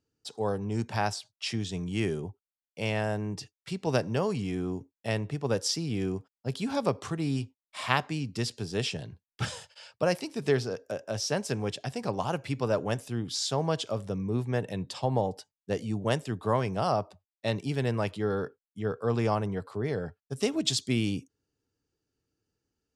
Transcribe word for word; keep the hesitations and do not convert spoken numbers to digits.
or new paths choosing you, and people that know you and people that see you, like, you have a pretty happy disposition. But I think that there's a a a sense in which I think a lot of people that went through so much of the movement and tumult that you went through growing up, and even in, like, your your early on in your career, that they would just be